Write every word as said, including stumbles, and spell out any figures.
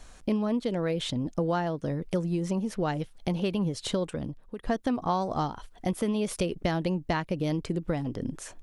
In one generation, a Wilder, ill-using his wife and hating his children, would cut them all off and send the estate bounding back again to the Brandons.